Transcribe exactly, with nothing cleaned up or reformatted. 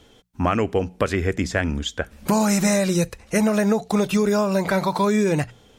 Manu pomppasi heti sängystä. Voi veljet, en ole nukkunut juuri ollenkaan koko yönä.